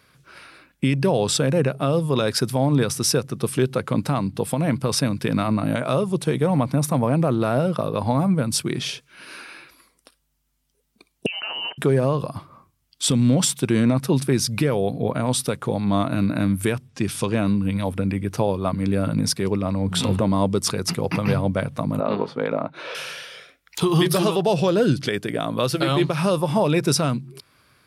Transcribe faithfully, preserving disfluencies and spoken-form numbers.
Idag så är det det överlägset vanligaste sättet att flytta kontanter från en person till en annan. Jag är övertygad om att nästan varenda lärare har använt Swish. Att göra, så måste du ju naturligtvis gå och åstadkomma en, en vettig förändring av den digitala miljön i skolan och också mm. av de arbetsredskapen vi arbetar med där och så vidare. Vi behöver bara hålla ut lite grann. Va? Alltså vi, ja. vi behöver ha lite så här